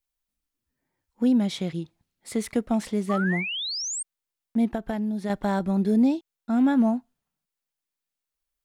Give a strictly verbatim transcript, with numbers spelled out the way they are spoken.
Oui, ma chérie, c'est ce que pensent les Allemands. Mais papa ne nous a pas abandonnés, hein, maman ?